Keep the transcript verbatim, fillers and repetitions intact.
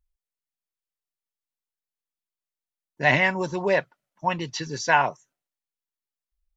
The hand with the whip pointed to the south.